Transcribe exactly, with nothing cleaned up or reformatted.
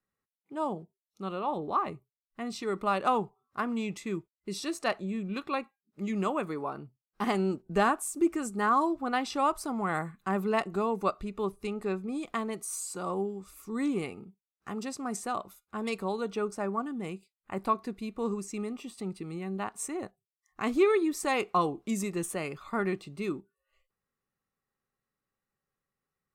No, not at all. Why? And she replied, oh, I'm new too. It's just that you look like you know everyone. And that's because now when I show up somewhere, I've let go of what people think of me, and it's so freeing. I'm just myself. I make all the jokes I want to make. I talk to people who seem interesting to me, and that's it. I hear you say, oh, easy to say, harder to do.